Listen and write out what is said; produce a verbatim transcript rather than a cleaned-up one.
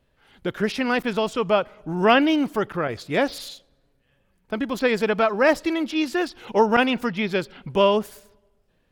The Christian life is also about running for Christ, yes? Some people say, is it about resting in Jesus or running for Jesus? Both.